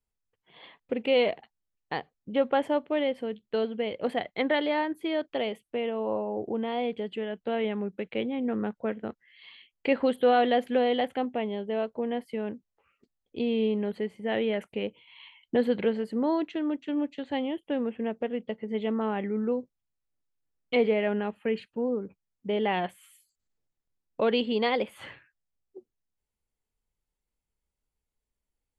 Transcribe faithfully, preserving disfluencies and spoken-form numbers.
Porque ah, yo he pasado por eso dos veces, o sea, en realidad han sido tres, pero una de ellas yo era todavía muy pequeña y no me acuerdo, que justo hablas lo de las campañas de vacunación y no sé si sabías que nosotros hace muchos, muchos, muchos años tuvimos una perrita que se llamaba Lulu. Ella era una French Poodle de las originales.